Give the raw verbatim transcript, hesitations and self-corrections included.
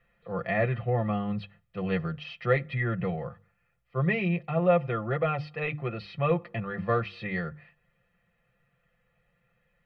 or added hormones delivered straight to your door. For me, I love their ribeye steak with a smoke and reverse sear.